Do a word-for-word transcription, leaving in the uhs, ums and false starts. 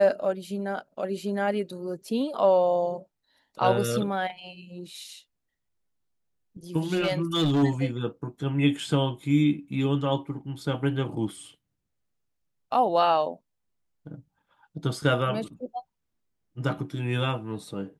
origina originária do latim ou algo assim Ah, mais estou mesmo divergente na do francês? dúvida, porque a minha questão aqui, e eu na altura comecei a aprender russo. Oh, uau! Então se calhar Mas dá, dá continuidade, não sei.